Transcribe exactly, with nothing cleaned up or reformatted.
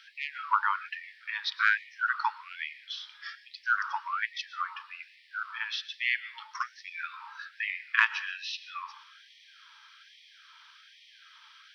and we're going to add vertical lines. With the vertical lines, you're going to be best to be able to profile the edges of